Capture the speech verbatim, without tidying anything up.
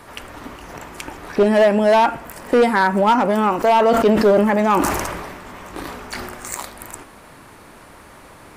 กินอะไรมือละสี่หาหัวค่ะพี่น้องแต่ว่ารสกินเกินค่ะพี่น้อง